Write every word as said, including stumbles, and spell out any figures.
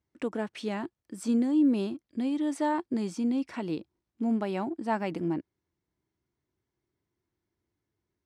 फट'ग्राफीआ जिनै मे नैरोजा नैजिनै खालि मुम्बाईआव जागायदोंमोन।